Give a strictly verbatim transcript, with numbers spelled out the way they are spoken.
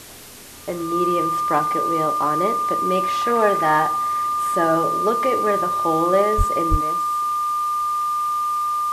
a medium sprocket wheel on it, but make sure that, so look at where the hole is in this